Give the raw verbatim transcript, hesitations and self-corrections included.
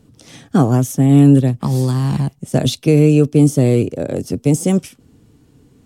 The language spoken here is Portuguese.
Olá, Sandra. Olá. Sabes que eu pensei, eu penso sempre,